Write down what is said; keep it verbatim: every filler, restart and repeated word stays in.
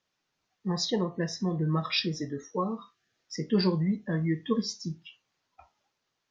Ancien emplacement de marchés et de foires, c'est aujourd'hui un lieu touristique.